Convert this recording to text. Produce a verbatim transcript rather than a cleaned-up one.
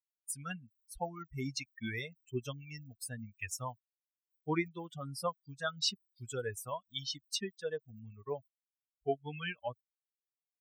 말씀은 서울 베이직교회 조정민 목사님께서 고린도전서 구 장 십구 절에서 이십칠 절의 본문으로 복음을 얻